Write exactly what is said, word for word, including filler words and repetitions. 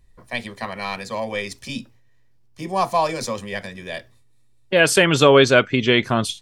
Thank you for coming on. As always, Pete, people want to follow you on social media. How can they do that? Yeah, same as always at P J Constantine.